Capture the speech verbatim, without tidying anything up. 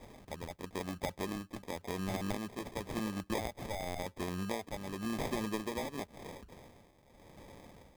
Voglio la specialità politica che una manifestazione di piazza, attendo, fanno le dimissioni del governo.